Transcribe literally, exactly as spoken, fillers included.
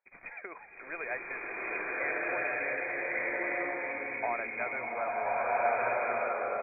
Really, I just on another level.